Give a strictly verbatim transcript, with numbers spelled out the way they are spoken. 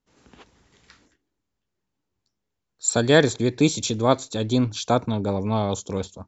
solaris две тысячи двадцать один штатное головное устройство